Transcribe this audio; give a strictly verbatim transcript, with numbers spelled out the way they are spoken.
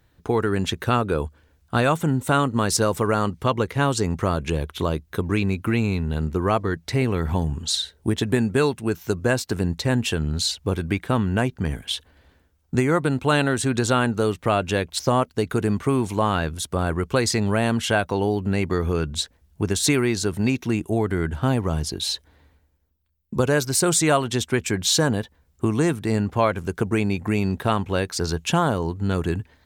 porter in Chicago, I often found myself around public housing projects like Cabrini Green and the Robert Taylor homes, which had been built with the best of intentions but had become nightmares. The urban planners who designed those projects thought they could improve lives by replacing ramshackle old neighborhoods with a series of neatly ordered high-rises. But as the sociologist Richard Sennett, who lived in part of the Cabrini Green complex as a child, noted,